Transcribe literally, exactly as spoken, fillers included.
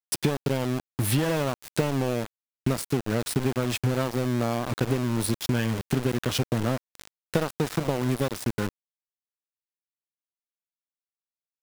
z Piotrem wiele lat temu na studiach. Studiowaliśmy razem na Akademii Muzycznej Fryderyka Chopina. Teraz to jest chyba uniwersytet.